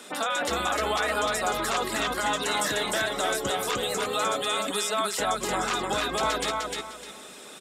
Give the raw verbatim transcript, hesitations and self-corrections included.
All the white house off cocaine, probably sitting back, thoughts went for me in the lobby. He was all chopped, my boy Bobby.